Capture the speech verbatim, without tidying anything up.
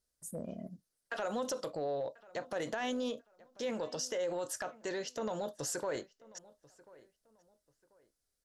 ですね。だからもうちょっとこう、やっぱり第二言語として英語を使ってる人のもっとすごい、